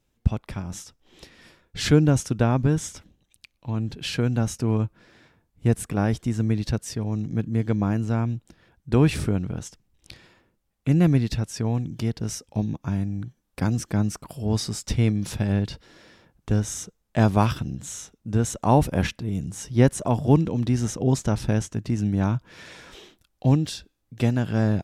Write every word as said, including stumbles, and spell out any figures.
Podcast. Schön, dass du da bist und schön, dass du jetzt gleich diese Meditation mit mir gemeinsam durchführen wirst. In der Meditation geht es um ein ganz, ganz großes Themenfeld des Erwachens, des Auferstehens, jetzt auch rund um dieses Osterfest in diesem Jahr und generell